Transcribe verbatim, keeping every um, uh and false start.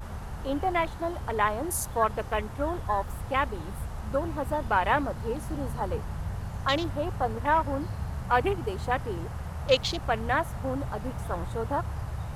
international alliance for the control of scabies दोन हजार बारामध्ये सुरू झाले आणि हे पंधराहून अधिक देशातील एकशे पन्नासहून अधिक संशोधक